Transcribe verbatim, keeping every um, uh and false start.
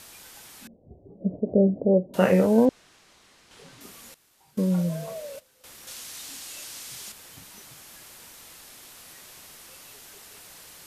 Ito po tayo. Hmm.